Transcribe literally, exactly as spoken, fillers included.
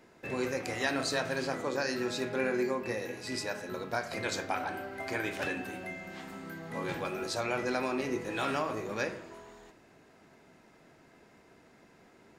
Pues dice que ya no sé hacer esas cosas y yo siempre les digo que sí se hacen, lo que pasa es que no se pagan, que es diferente. Porque cuando les hablas de la money dicen, no, no, digo, ve.